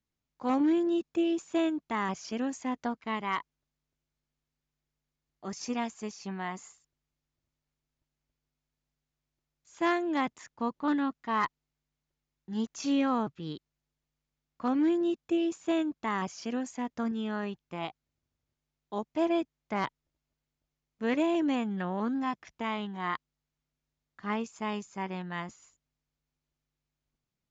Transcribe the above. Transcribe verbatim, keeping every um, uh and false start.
コミュニティセンター城里からお知らせします。さんがつここのか日曜日、コミュニティセンター城里において、オペレッタブレーメンの音楽隊が開催されます。